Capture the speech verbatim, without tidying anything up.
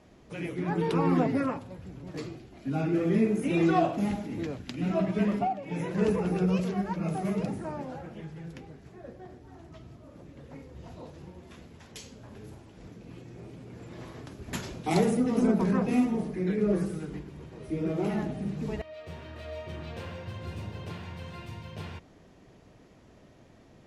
La violencia y el ataque expuestas de nuestras personas. A eso nos enfrentamos, queridos ciudadanos.